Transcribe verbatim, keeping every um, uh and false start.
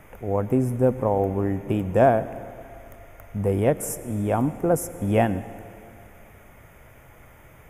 what is the probability that the x m plus n